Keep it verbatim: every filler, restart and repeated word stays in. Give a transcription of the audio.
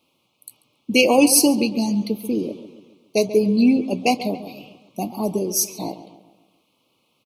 They also began to feel that they knew a better way than others had.